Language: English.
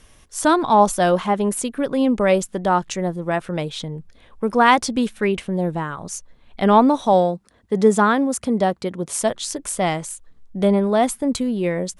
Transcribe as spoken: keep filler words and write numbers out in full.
Some also, having secretly embraced the doctrine of the Reformation, were glad to be freed from their vows, and on the whole, the design was conducted with such success that in less than two years